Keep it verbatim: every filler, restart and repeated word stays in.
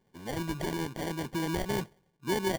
Then beginning to another, good luck.